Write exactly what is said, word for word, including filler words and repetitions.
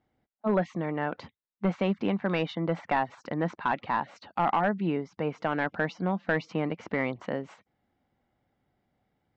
A listener note. The safety information discussed in this podcast are our views based on our personal first-hand experiences.